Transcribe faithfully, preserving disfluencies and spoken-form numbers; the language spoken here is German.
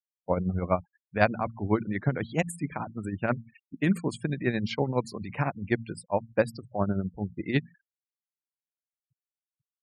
Freunde und Hörer, werden abgeholt und ihr könnt euch jetzt die Karten sichern. Die Infos findet ihr in den Shownotes und die Karten gibt es auf bestefreundinnen punkt de.